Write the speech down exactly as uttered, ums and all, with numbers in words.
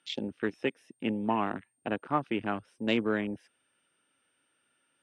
For six in Mar at a coffee house neighboring